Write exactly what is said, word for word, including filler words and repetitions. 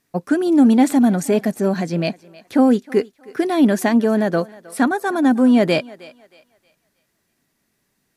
区民の皆様の生活をはじめ、教育、区内の産業など様々な分野で